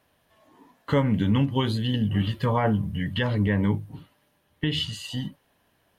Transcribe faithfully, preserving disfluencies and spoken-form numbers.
Comme de nombreuses villes du littoral du Gargano, Peschici